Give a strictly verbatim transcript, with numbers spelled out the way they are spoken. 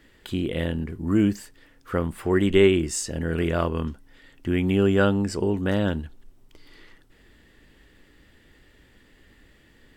Key and Ruth from forty days, an early album, doing Neil Young's Old Man.